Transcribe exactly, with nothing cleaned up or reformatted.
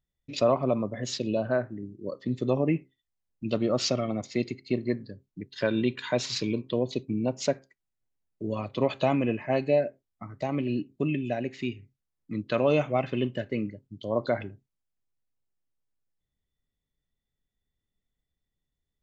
بصراحة لما بحس إن أهلي واقفين في ظهري، ده بيأثر على نفسيتي كتير جدا، بتخليك حاسس إن أنت واثق من نفسك وهتروح تعمل الحاجة، هتعمل كل اللي عليك فيها. أنت رايح وعارف إن أنت هتنجح، أنت وراك أهلك.